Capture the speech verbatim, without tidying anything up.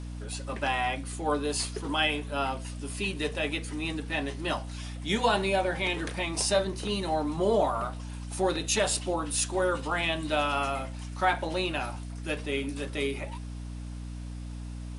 a bag for this for my uh, the feed that I get from the independent mill. You, on the other hand, are paying seventeen or more for the Chessboard Square brand uh, Crapolina that they that they